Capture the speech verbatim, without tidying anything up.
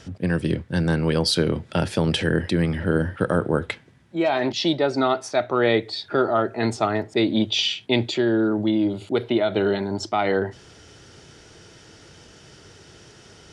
interview. And then we also uh, filmed her doing her, her artwork. Yeah, and she does not separate her art and science. They each interweave with the other and inspire.